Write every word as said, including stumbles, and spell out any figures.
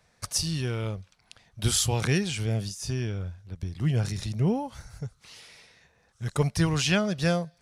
Partie euh, de soirée, je vais inviter euh, l'abbé Louis-Marie Rinaud. Comme théologien, eh bien,